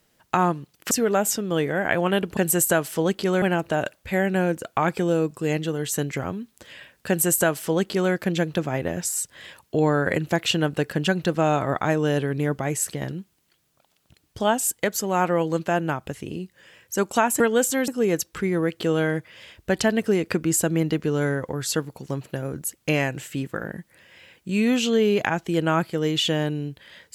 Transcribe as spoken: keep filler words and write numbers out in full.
Um, for those who are less familiar, I wanted to consist of follicular, point out that Perrinode's oculoglandular syndrome consists of follicular conjunctivitis, or infection of the conjunctiva or eyelid or nearby skin, plus ipsilateral lymphadenopathy. So classic for listeners, it's preauricular, but technically it could be submandibular or cervical lymph nodes and fever. Usually at the inoculation